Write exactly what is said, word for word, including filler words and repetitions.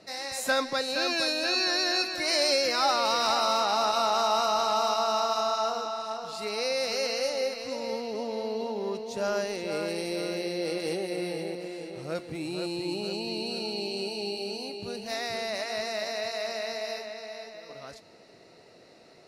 संभल के आ ये कूचाए हबीब है।